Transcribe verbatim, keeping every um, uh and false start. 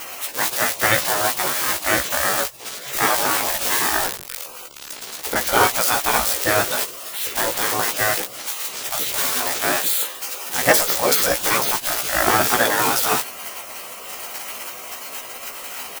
I guess it's supposed to. I didn't realize that.